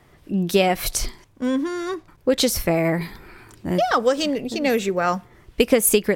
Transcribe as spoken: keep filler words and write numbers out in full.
gift, mm-hmm. which is fair. That, yeah, well, he he knows you well. Because secretly